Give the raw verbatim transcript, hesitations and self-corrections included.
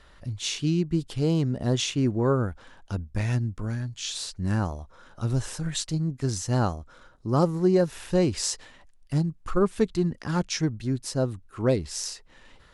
and she became, as she were, a band-branch snell of a thirsting gazelle, lovely of face, and perfect in attributes of grace.